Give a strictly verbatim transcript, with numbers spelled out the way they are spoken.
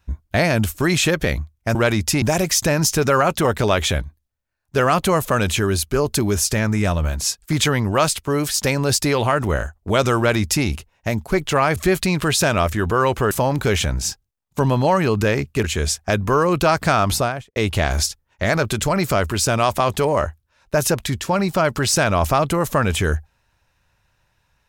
And free shipping and ready tea that extends to their outdoor collection. Their outdoor furniture is built to withstand the elements, featuring rust-proof stainless steel hardware, weather-ready teak, and quick-dry fifteen percent off your Burrow per foam cushions. For Memorial Day, get purchase at burrow.com slash ACAST and up to twenty-five percent off outdoor. That's up to twenty-five percent off outdoor furniture.